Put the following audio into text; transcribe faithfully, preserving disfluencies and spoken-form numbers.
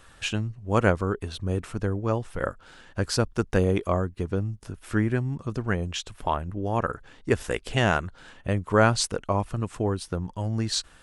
whatever is made for their welfare, except that they are given the freedom of the range to find water, if they can, and grass that often affords them only